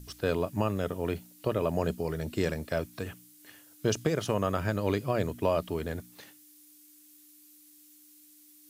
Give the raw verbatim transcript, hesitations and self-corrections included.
perusteella Manner oli todella monipuolinen kielenkäyttäjä. Myös persoonana hän oli ainutlaatuinen.